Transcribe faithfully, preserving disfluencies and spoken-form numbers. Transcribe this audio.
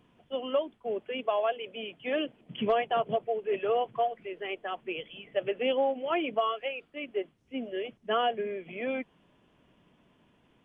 Sur l'autre côté, il va y avoir les véhicules qui vont être entreposés là contre les intempéries. Ça veut dire au moins ils vont arrêter de dîner dans le vieux.